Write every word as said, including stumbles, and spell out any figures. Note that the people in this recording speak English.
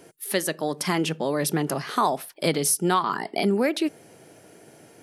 physical, tangible, whereas mental health, it is not. And where do you